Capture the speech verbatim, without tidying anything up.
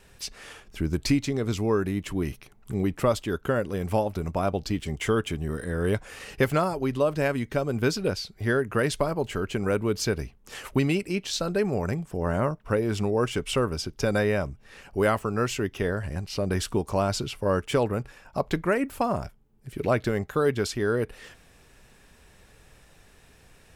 through the teaching of His Word each week. And we trust you're currently involved in a Bible teaching church in your area. If not, we'd love to have you come and visit us here at Grace Bible Church in Redwood City. We meet each Sunday morning for our praise and worship service at ten a.m. We offer nursery care and Sunday school classes for our children up to grade five. If you'd like to encourage us here at